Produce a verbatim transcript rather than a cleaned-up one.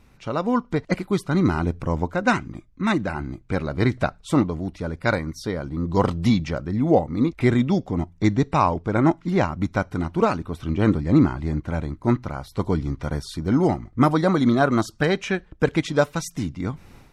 c'ha la volpe è che questo animale provoca danni, ma i danni, per la verità, sono dovuti alle carenze e all'ingordigia degli uomini che riducono e depauperano gli habitat naturali, costringendo gli animali a entrare in contrasto con gli interessi dell'uomo. Ma vogliamo eliminare una specie perché ci dà fastidio?